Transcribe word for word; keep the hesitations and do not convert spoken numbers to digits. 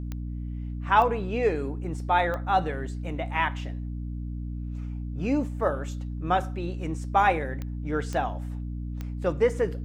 How do you inspire others into action? You first must be inspired yourself. So this is